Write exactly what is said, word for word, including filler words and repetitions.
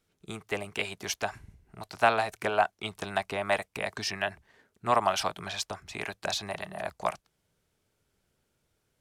Intelin kehitystä, mutta tällä hetkellä Intel näkee merkkejä kysynnän normalisoitumisesta siirryttäessä neljännelle kvartaalille.